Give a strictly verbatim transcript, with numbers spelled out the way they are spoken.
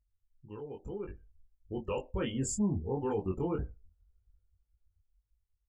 Glåtor. Hun datt på isen og glådde Tor.